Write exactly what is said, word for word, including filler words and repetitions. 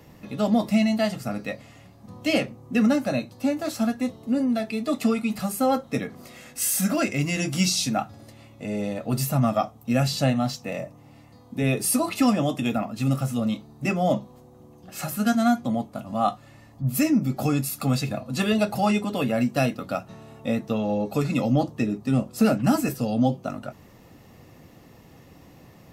だけど、もう定年退職されて。で、でもなんかね、定年退職されてるんだけど、教育に携わってる、すごいエネルギッシュな、えー、おじさまがいらっしゃいまして、で、すごく興味を持ってくれたの、自分の活動に。でも、さすがだなと思ったのは、全部こういうツッコミをしてきたの。自分がこういうことをやりたいとか、えっと、こういうふうに思ってるっていうのを、それはなぜそう思ったのか。